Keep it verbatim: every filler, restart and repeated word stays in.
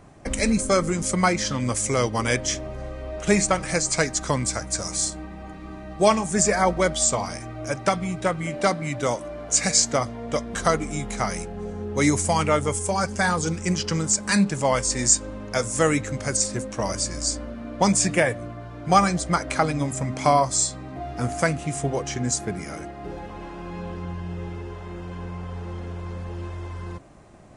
For any further information on the Fleur One Edge, please don't hesitate to contact us. Why not visit our website at w w w dot tester dot co dot u k, where you'll find over five thousand instruments and devices at very competitive prices. Once again, my name's Matt Callingham from Pass, and thank you for watching this video.